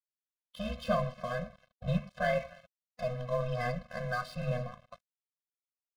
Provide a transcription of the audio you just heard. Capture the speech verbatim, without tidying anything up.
Chee Cheong Fun, Deep Fried and Goyang, and Nasi Lemak.